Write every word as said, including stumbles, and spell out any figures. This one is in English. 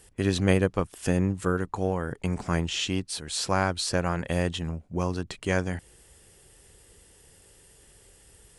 It is made up of thin, vertical, or inclined sheets or slabs set on edge and welded together.